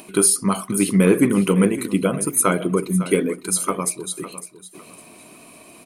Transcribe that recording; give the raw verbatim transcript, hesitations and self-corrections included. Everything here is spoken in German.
Das machten sich Melvin und Dominik die ganze Zeit über den Dialekt des Pfarrers lustig.